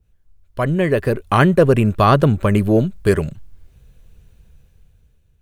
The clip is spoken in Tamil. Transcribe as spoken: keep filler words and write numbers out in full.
பண்ணழகர் ஆண்டவரின் பாதம் பணிவோம் பெரும்.